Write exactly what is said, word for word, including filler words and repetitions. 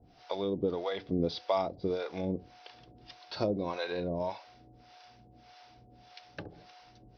a little bit away from the spot so that it won't tug on it at all.